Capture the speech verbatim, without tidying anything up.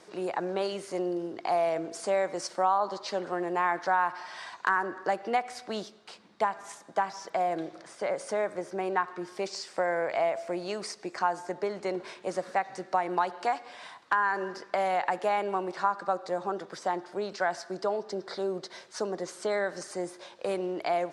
amazing um, service for all the children in Ardra, and like next week that's, that um, service may not be fit for, uh, for use because the building is affected by mica. And uh, again, when we talk about the one hundred percent redress, we don't include some of the services in uh,